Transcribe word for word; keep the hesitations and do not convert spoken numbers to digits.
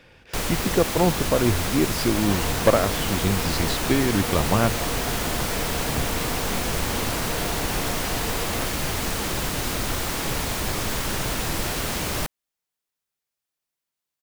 e fica pronto para erguer seus braços em desespero e clamar: